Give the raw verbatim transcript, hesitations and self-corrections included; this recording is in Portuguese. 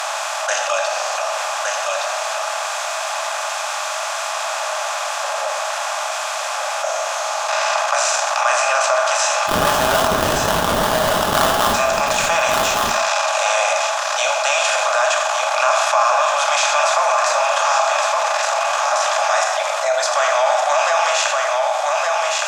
Mas engraçado que esse é muito diferente. É, eu tenho dificuldade na fala dos mexicanos falando, eles são muito rápidos falando, eles são muito rápidos. Por mais que eu entenda espanhol, quando é um espanhol, quando é um mexicano.